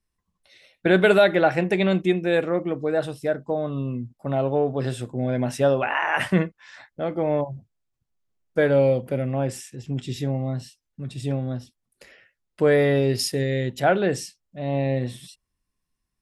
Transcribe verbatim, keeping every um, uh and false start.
Pero es verdad que la gente que no entiende de rock lo puede asociar con, con algo, pues eso, como demasiado, ¡ah! ¿no? Como, pero, pero no, es, es muchísimo más, muchísimo más. Pues, eh, Charles, eh,